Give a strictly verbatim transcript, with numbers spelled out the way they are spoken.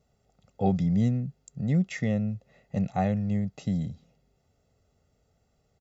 Obimin Nutren and Ionil T